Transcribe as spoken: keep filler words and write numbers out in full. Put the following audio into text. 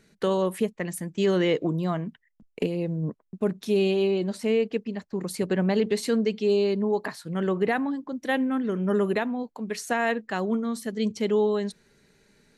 todo fiesta en el sentido de unión, eh, porque no sé qué opinas tú, Rocío, pero me da la impresión de que no hubo caso, no logramos encontrarnos, lo, no logramos conversar, cada uno se atrincheró en